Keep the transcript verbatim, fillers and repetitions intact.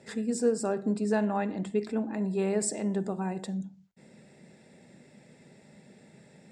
Krise sollten dieser neuen Entwicklung ein jähes Ende bereiten.